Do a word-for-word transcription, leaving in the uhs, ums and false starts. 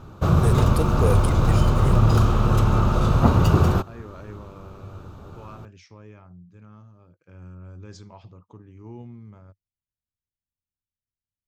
لان الطب اكيد مش دنيا. ايوه ايوه، موضوع عملي شويه عندنا. آه لازم احضر كل يوم.